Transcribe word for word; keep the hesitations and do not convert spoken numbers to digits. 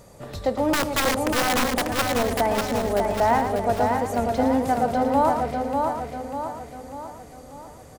Szczególnie w części zajęć U S B wykładowcy są czynni zawodowo